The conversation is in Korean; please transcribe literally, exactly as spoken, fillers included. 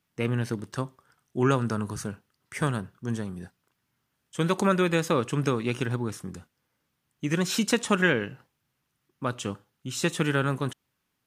내면에서부터 올라온다는 것을 표현한 문장입니다. 존더 코만도에 대해서 좀 더 얘기를 해보겠습니다. 이들은 시체 처리를 맞죠. 이 시체 처리라는 건